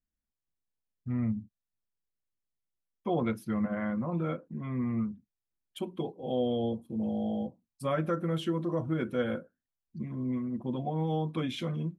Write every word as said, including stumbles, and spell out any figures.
うん。そうですよね。なんで、うん、ちょっと、おその、在宅の仕事が増えて、うん、子供と一緒に